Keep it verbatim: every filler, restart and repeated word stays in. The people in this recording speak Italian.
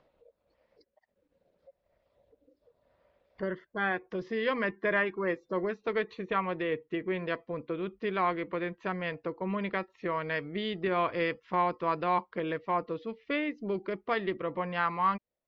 Perfetto, sì, io metterei questo, questo che ci siamo detti, quindi appunto tutti i loghi, potenziamento, comunicazione, video e foto ad hoc e le foto su Facebook e poi gli proponiamo anche